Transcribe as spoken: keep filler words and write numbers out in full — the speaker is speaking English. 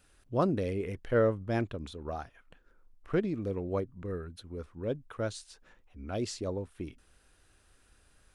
One day a pair of bantams arrived, pretty little white birds with red crests and nice yellow feet.